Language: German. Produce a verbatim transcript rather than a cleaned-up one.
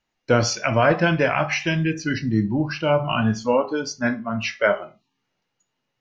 Das Erweitern der Abstände zwischen den Buchstaben eines Wortes nennt man Sperren.